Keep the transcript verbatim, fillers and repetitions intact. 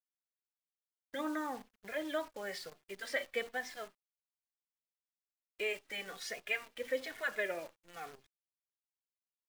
No, no, re loco eso. Entonces, ¿qué pasó? Este, no sé qué, qué fecha fue, pero no,